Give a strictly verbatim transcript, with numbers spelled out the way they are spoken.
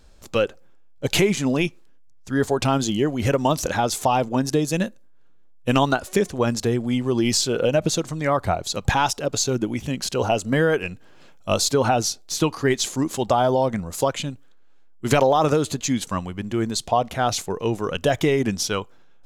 But occasionally, three or four times a year, we hit a month that has five Wednesdays in it. And on that fifth Wednesday, we release an episode from the archives, a past episode that we think still has merit and uh, still has still creates fruitful dialogue and reflection. We've got a lot of those to choose from. We've been doing this podcast for over a decade, and so